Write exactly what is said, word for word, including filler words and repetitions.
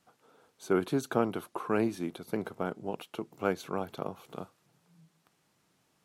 So it is kind of crazy to think about what took place right after.